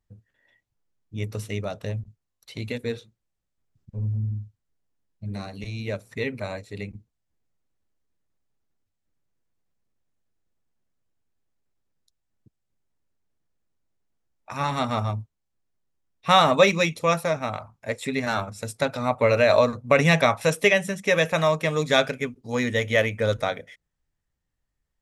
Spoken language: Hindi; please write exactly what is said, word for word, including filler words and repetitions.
ये तो सही बात है। ठीक है फिर। हम्म, मनाली या फिर दार्जिलिंग। हाँ हाँ हाँ हाँ। हाँ वही वही थोड़ा सा, हाँ एक्चुअली हाँ, सस्ता कहाँ पड़ रहा है और बढ़िया कहाँ, सस्ते का सेंस कि अब ऐसा ना हो कि हम लोग जा करके वही हो जाए कि यार ये गलत आ गए।